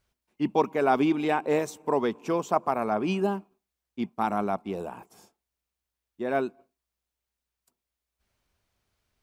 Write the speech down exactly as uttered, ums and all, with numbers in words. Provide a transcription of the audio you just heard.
y porque la Biblia es provechosa para la vida y para la piedad. Y era el